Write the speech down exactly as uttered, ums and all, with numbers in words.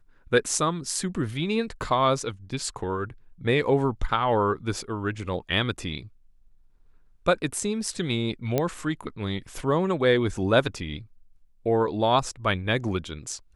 that some supervenient cause of discord may overpower this original amity. But it seems to me more frequently thrown away with levity, or lost by negligence,